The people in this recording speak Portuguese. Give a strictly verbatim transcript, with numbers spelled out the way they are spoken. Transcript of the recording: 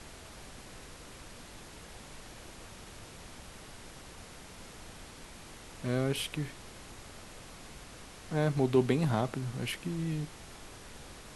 É, eu acho que... É, mudou bem rápido. Acho que